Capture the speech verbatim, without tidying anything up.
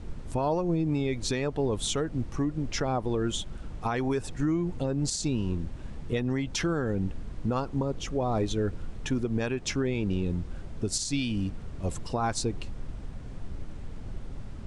Following the example of certain prudent travelers, I withdrew unseen and returned, not much wiser, to the Mediterranean, the sea of classic